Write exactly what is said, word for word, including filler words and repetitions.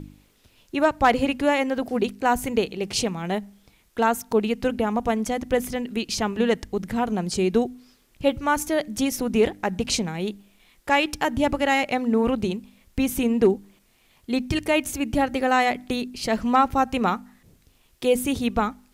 ഇവ പരിഹരിക്കുക എന്നതുകൂടി ക്ലാസിന്റെ ലക്ഷ്യമാണ്. ക്ലാസ് കൊടിയത്തൂർ ഗ്രാമപഞ്ചായത്ത് പ്രസിഡന്റ് വി ഷംലുലത്ത് ഉദ്ഘാടനം ചെയ്തു. ഹെഡ്മാസ്റ്റർ ജി സുധീർ അധ്യക്ഷനായി. കൈറ്റ് അധ്യാപകരായ M Nooruddeen, P Sindhu, little Kites വിദ്യാർത്ഥികളായ T Shahma Fathima, K C Hiba,